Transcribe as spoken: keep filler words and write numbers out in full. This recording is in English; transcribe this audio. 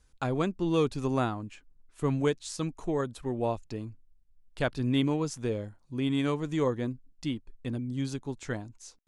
I went below to the lounge, from which some chords were wafting. Captain Nemo was there, leaning over the organ, deep in a musical trance.